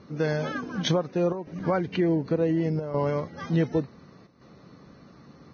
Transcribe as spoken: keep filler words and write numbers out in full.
Де четвертий рік вальки України не